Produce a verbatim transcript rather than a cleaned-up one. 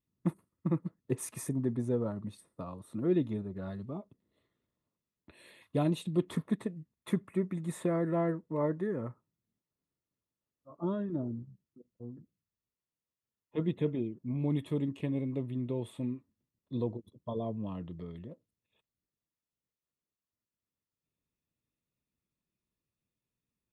Eskisini de bize vermişti sağ olsun. Öyle girdi galiba. Yani işte böyle tüplü te- tüplü bilgisayarlar vardı ya. Aynen. Tabii tabii. Monitörün kenarında Windows'un logosu falan vardı böyle.